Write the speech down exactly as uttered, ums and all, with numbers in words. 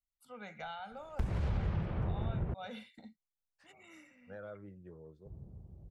altro regalo, no, e poi Meraviglioso.